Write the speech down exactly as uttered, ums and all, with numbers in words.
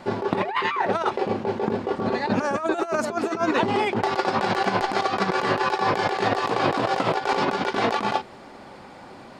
Response ఎలా ఉంది?